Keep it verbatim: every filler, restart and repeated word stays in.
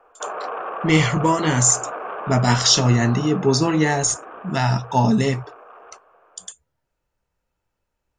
مهربان است و بخشاینده بزرگ است و غالب.